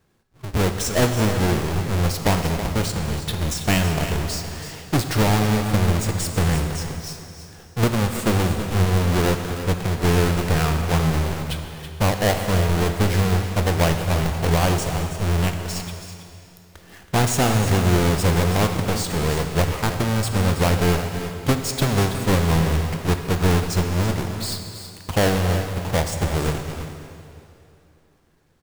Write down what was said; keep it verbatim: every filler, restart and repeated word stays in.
breaks every rule in responding personally to these fan letters, is drawing from these experiences, living fully in New York that can wear you down one minute, while offering you a vision of a lifelong horizon in the next. My Sounds of You is a remarkable story of what happens when a writer gets to live for a moment with the words of readers, calling it across the void.